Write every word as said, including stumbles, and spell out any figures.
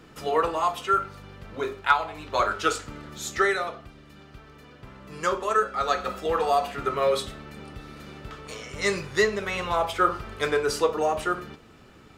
Florida lobster without any butter, just straight up, no butter. I like the Florida lobster the most, and then the Maine lobster, and then the slipper lobster.